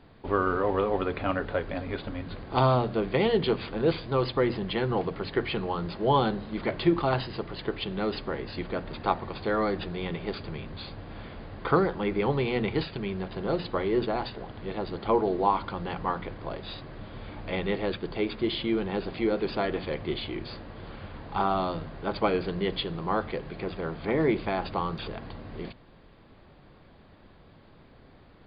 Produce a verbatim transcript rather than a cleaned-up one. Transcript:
over over over the counter type antihistamines? Uh, the advantage of, and this is nose sprays in general, the prescription ones. One, you've got two classes of prescription nose sprays. You've got the topical steroids and the antihistamines. Currently, the only antihistamine that's a nose spray is Astelin. It has a total lock on that marketplace, and it has the taste issue and has a few other side effect issues. Uh, that's why there's a niche in the market, because they're very fast onset.